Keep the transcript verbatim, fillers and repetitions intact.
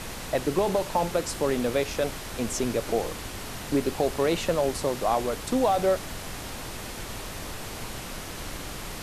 at the Global Complex for Innovation in Singapore, with the cooperation also of our two other